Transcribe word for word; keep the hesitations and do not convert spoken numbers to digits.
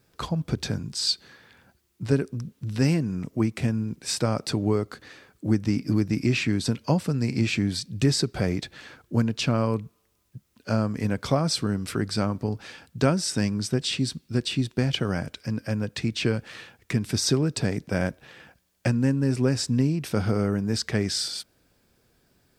competence, that then we can start to work with the with the issues. And often the issues dissipate when a child um, in a classroom, for example, does things that she's that she's better at, and, and the teacher can facilitate that. And then there's less need for her, in this case,